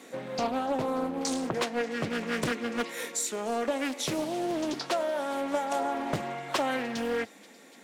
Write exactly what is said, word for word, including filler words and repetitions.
Sau đây chúng ta là hai người